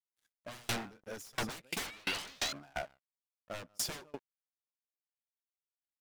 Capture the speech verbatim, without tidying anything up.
And uh, so they can't rely on that. Uh, so